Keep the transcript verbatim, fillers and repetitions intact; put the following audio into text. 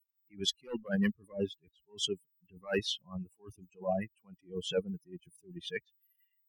He was killed by an improvised explosive device on the fourth of July, twenty oh seven, at the age of thirty-six.